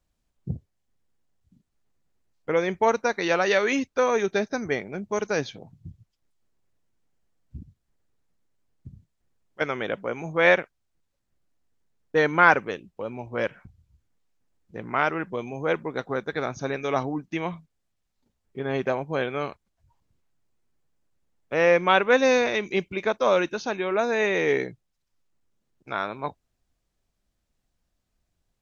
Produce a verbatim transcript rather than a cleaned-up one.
Pero no importa que ya la haya visto y ustedes también, no importa eso. Bueno, mira, podemos ver de Marvel, podemos ver. De Marvel podemos ver porque acuérdate que están saliendo las últimas y necesitamos ponernos. Eh, Marvel eh, im- implica todo. Ahorita salió la de. Nada, no me